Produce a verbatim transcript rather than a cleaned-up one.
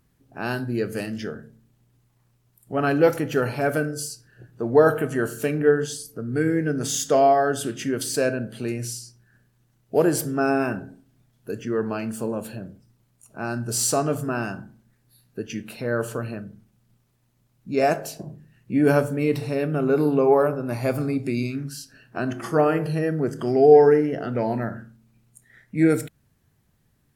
and the avenger. When I look at your heavens, the work of your fingers, the moon and the stars which you have set in place, what is man that you are mindful of him, and the Son of Man that you care for him? Yet you have made him a little lower than the heavenly beings and crowned him with glory and honor. You have